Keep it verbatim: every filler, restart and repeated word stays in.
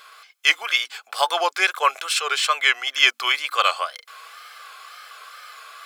এগুলি ভগবতের কণ্ঠস্বরের সঙ্গে মিলিয়ে তৈরি করা হয়।